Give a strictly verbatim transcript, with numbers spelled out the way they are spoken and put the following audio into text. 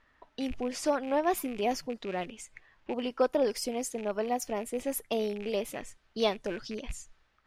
Impulsó nuevas ideas culturales, publicó traducciones de novelas francesas e inglesas y antologías.